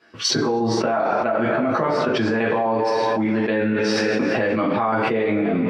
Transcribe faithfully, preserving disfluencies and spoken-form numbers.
obstacles that, that we come across, such as airboards, wheelie bins, pavement parking, and